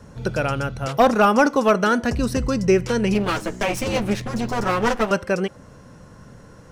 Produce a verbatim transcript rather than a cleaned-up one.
कराना था और रावण को वरदान था कि उसे कोई देवता नहीं मार सकता, इसीलिए विष्णु जी को रावण का वध करने